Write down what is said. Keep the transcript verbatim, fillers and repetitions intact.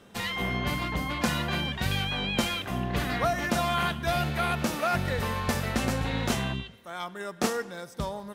Well, you know I done got lucky. Found me a bird nest on the